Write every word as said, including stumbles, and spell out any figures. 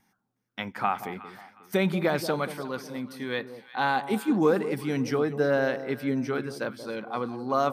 and coffee. Thank you guys so much for listening to it. Uh, if you would, if you enjoyed the, if you enjoyed this episode, I would love